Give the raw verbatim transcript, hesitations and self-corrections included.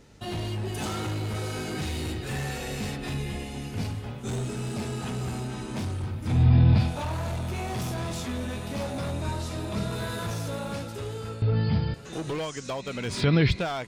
O blog Dalton Americano está